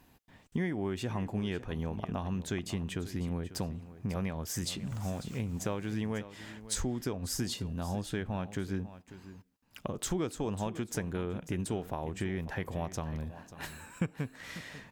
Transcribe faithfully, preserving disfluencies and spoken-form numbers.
因为我有一些航空业的朋友嘛，然后他们最近就是因为这种鸟鸟的事情，然后哎、欸，你知道，就是因为出这种事情，然后所以话就是，呃，出个错，然后就整个连坐法，我觉得有点太夸张了。